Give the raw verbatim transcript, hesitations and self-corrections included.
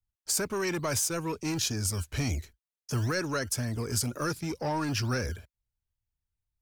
Separated by several inches of pink, the red rectangle is an earthy orange-red.